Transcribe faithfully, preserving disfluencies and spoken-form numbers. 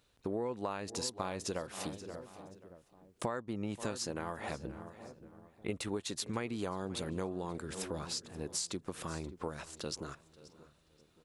The world lies despised at our feet, far beneath us in our heaven, into which its mighty arms are no longer thrust, and its stupefying breath does not.